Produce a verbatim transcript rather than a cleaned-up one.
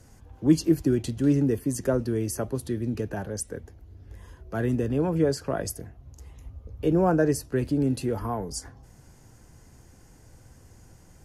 which if they were to do it in the physical, they were supposed to even get arrested. But in the name of Jesus Christ, anyone that is breaking into your house,